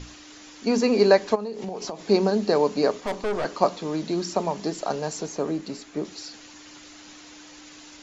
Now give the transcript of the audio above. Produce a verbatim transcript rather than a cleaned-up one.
Using electronic modes of payment, there will be a proper record to reduce some of these unnecessary disputes.